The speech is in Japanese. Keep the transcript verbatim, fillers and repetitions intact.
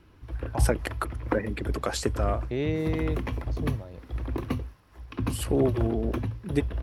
作曲とか編曲とかしてた。へえー、あ、そうなんや。そうで